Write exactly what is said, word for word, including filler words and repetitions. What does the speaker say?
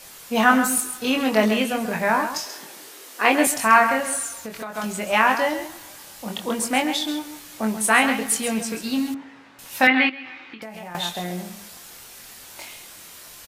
Wir haben es eben in der Lesung gehört. Eines Tages wird Gott diese Erde und uns Menschen und seine Beziehung zu ihm völlig wiederherstellen.